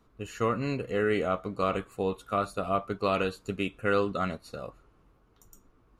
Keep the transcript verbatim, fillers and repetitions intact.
The shortened, airy epiglottic folds cause the epiglottis to be curled on itself.